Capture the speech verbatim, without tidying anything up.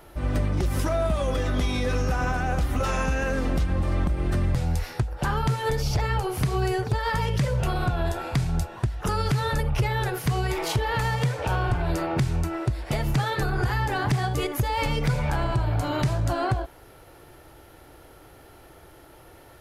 You're throwing me a lifeline. I'll run a shower for you like you want. Clothes on the counter for you, try it on. If I'm allowed, I'll help you take them off.